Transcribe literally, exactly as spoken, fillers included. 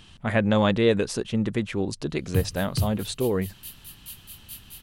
I had no idea that such individuals did exist outside of stories.